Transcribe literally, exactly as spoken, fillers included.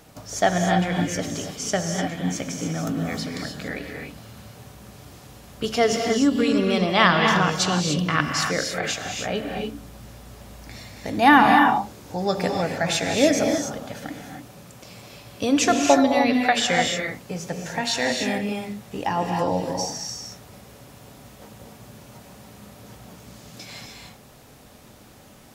seven hundred fifty, seven hundred sixty millimeters of mercury. Because you breathing in and out is not changing atmospheric pressure, right? But now, we'll look at where pressure is a little bit different. Intrapulmonary pressure is the pressure in the alveolus.